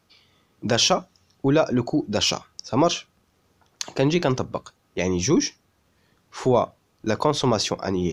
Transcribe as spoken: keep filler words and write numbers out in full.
d'achat ولا le coût d'achat. Ça marche. كنجي كنطبق يعني جوج fois la consommation annuelle